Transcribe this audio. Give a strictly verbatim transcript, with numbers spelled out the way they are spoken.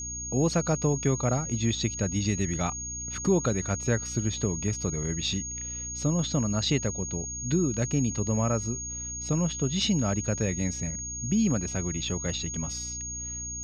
大阪東京から移住してきた ディージェー デビが福岡で活躍する人をゲストでお呼びし、その人の成し得たこと Do だけにとどまらず、その人自身の在り方や源泉 B まで探り紹介していきます。